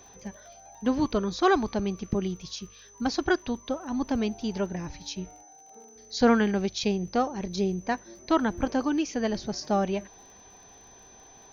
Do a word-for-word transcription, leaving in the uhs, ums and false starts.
dovuto non solo a mutamenti politici, ma soprattutto a mutamenti idrografici. Solo nel Novecento Argenta torna protagonista della sua storia,